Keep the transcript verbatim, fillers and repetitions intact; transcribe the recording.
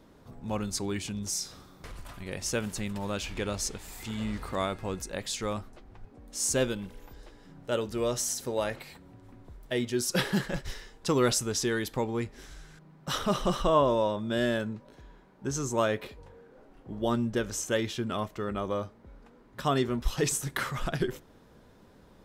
modern solutions. Okay, seventeen more. That should get us a few cryopods extra. Seven. That'll do us for like ages. Till the rest of the series probably. Oh man. This is like one devastation after another. Can't even place the cryo.